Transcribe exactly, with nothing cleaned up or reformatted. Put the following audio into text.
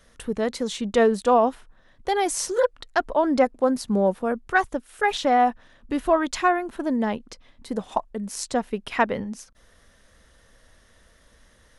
with her till she dozed off. Then I slipped up on deck once more for a breath of fresh air before retiring for the night to the hot and stuffy cabins.